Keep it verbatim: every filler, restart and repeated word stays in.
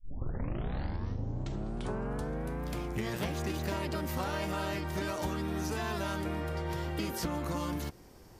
Gerechtigkeit und Freiheit für unser Land, die Zukunft.